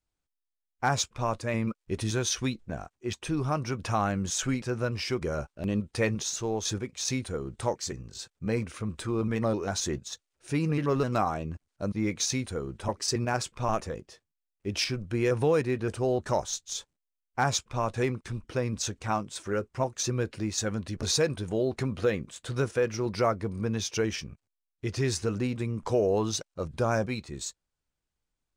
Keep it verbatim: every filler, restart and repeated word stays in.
Aspartame, it is a sweetener, is two hundred times sweeter than sugar, an intense source of excitotoxins, made from two amino acids, phenylalanine, and the excitotoxin aspartate. It should be avoided at all costs. Aspartame complaints accounts for approximately seventy percent of all complaints to the Federal Drug Administration. It is the leading cause of diabetes.